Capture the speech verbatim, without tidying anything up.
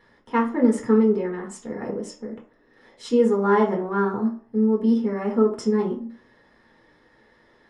"Catherine is coming, dear master," I whispered. "She is alive and well, and will be here, I hope, tonight."